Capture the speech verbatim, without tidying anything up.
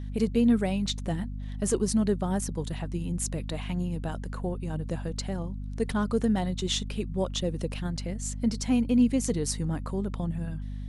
It had been arranged that, as it was not advisable to have the inspector hanging about the courtyard of the hotel, the clerk or the manager should keep watch over the Countess and detain any visitors who might call upon her.